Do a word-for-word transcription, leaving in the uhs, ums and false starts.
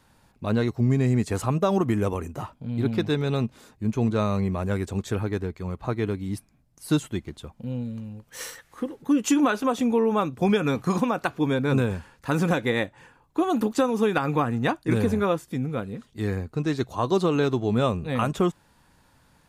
만약에 국민의힘이 제삼 당으로 밀려버린다. 음. 이렇게 되면은 윤 총장이 만약에 정치를 하게 될 경우에 파괴력이 있을 수도 있겠죠. 음. 그, 그 지금 말씀하신 걸로만 보면은 그것만 딱 보면은 네. 단순하게 그러면 독자 노선이 난 거 아니냐? 이렇게 네. 생각할 수도 있는 거 아니에요? 예. 근데 이제 과거 전례도 보면 네. 안철수